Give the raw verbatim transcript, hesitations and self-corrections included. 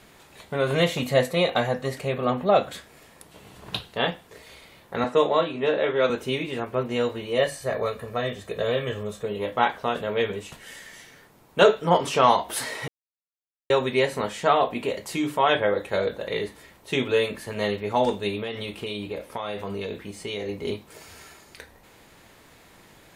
When I was initially testing it, I had this cable unplugged. Okay? And I thought, well, you can do it every other T V, just unplug the L V D S, that won't complain, just get no image on the screen, you get backlight, no image. Nope, not on Sharps. The L V D S on a Sharp, you get a two five error code, that is, two blinks, and then if you hold the menu key, you get five on the O P C L E D.